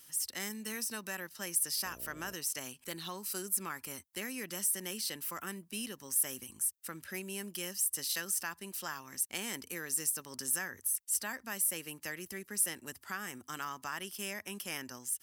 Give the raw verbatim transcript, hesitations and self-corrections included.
And there's no better place to shop for Mother's Day than Whole Foods Market. They're your destination for unbeatable savings. From premium gifts to show-stopping flowers and irresistible desserts. Start by saving thirty-three percent with Prime on all body care and candles.